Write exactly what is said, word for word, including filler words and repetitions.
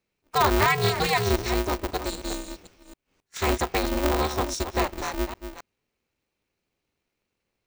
ก่อนหน้านี้ก็ยังเห็นไทตัวปกติดีใครจะไปรู้ว่าเขาคิดแบบนั้น